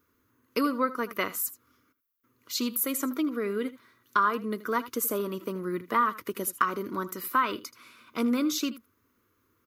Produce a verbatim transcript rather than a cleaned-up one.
It would work like this. She'd say something rude. I'd neglect to say anything rude back because I didn't want to fight. And then she'd